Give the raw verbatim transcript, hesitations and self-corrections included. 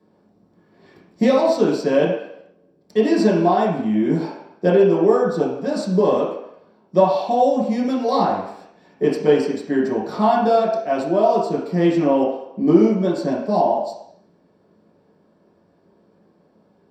He also said, "It is in my view that in the words of this book, the whole human life, its basic spiritual conduct, as well as its occasional movements and thoughts,